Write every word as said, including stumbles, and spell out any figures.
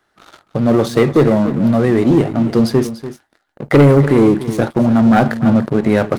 o no lo sé, pero no debería, ¿no? Entonces, creo que quizás con una Mac no me podría pasar